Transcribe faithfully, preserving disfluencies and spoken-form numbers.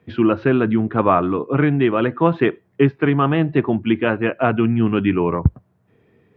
sulla sella di un cavallo rendeva le cose estremamente complicate ad ognuno di loro.